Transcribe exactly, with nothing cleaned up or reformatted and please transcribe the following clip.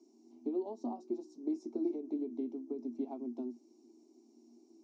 It will also ask you just basically enter your date of birth if you haven't done